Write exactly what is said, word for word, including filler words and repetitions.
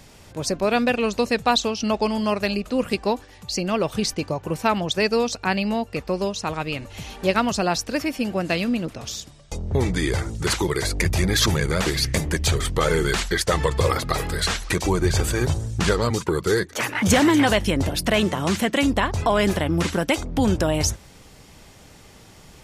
Pues se podrán ver los doce pasos no con un orden litúrgico, sino logístico. Cruzamos dedos, ánimo, que todo salga bien. Llegamos a las trece y cincuenta y un minutos. Un día descubres que tienes humedades en techos, paredes, están por todas partes. ¿Qué puedes hacer? Llama a Murprotec. Llama, Llama al novecientos treinta once treinta o entra en murprotec punto es.